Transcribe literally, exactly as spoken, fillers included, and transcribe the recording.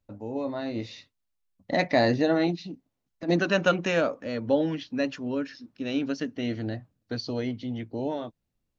boa, mas. É, cara, geralmente. Também tô tentando ter é, bons networks, que nem você teve, né? A pessoa aí te indicou.